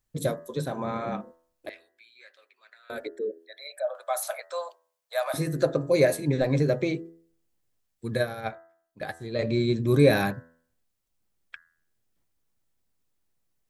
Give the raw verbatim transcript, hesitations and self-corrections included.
dicampurnya sama kayak ubi atau gimana gitu. Jadi kalau dipasak itu ya masih tetap tempoyak sih bilangnya sih, tapi udah nggak asli lagi durian.